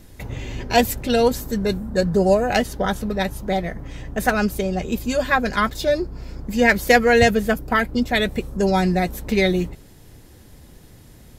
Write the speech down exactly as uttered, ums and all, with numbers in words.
as close to the, the door as possible, that's better. That's all I'm saying. Like, if you have an option, if you have several levels of parking, try to pick the one that's clearly